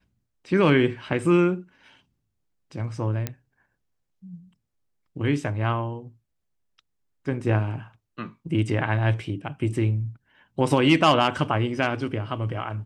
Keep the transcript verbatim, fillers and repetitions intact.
其实我也还是怎样说呢？我会想要更加嗯理解 I N F P 吧，毕竟我所遇到的啊刻板印象就比较他们比较安